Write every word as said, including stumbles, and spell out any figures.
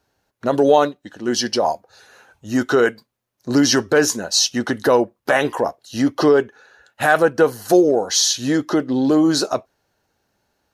Number one, you could lose your job. You could lose your business. You could go bankrupt. You could have a divorce. You could lose a